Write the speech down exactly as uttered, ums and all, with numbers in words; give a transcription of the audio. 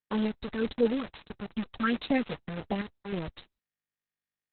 I have to go to the woods to protect my treasure from the bad birds.